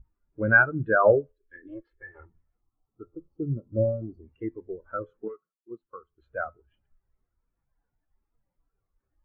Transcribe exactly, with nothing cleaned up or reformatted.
When Adam delved and each man, the fiction that man is incapable of housework was first established.